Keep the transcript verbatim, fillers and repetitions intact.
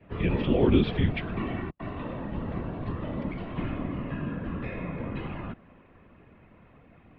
in Florida's future.